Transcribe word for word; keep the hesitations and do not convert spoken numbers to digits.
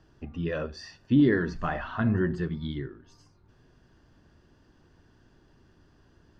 idea of spheres by hundreds of years.